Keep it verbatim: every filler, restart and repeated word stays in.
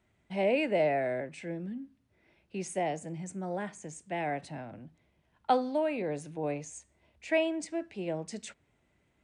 "Hey there, Truman," he says in his molasses baritone, a lawyer's voice trained to appeal to